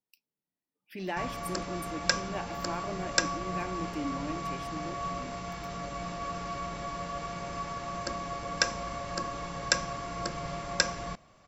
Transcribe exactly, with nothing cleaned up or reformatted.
Vielleicht sind unsere Kinder erfahrener im Umgang mit den neuen Technologien.